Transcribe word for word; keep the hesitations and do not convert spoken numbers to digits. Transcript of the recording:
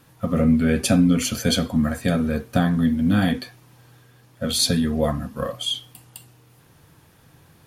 Aprovechando el suceso comercial de "Tango in the Night", el sello Warner Bros.